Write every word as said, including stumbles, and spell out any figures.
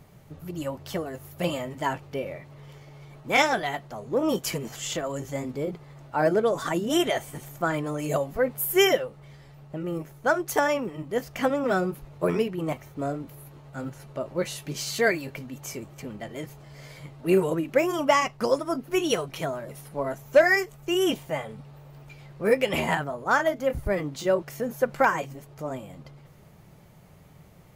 video killer fans out there. Now that the Looney Tunes show has ended, our little hiatus is finally over too. I mean, sometime this coming month, or maybe next month, um, but we're be sure you can be too tuned, that is, we will be bringing back Goldenbook Video Killers for a third season. We're gonna have a lot of different jokes and surprises planned.